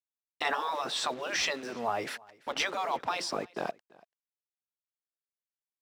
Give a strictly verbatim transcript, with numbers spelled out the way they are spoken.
and all the solutions in life, would you go to a place like that?